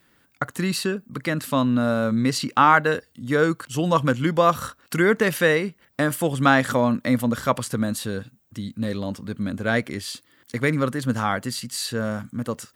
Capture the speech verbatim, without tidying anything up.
Actrice, bekend van uh, Missie Aarde, Jeuk, Zondag met Lubach, Treur T V en volgens mij gewoon een van de grappigste mensen die Nederland op dit moment rijk is. Ik weet niet wat het is met haar. Het is iets uh, met dat